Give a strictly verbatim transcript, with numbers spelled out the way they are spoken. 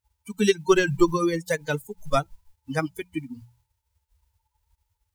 cukalel gorel dogowel caggal fukkubal ngam fettude ɗum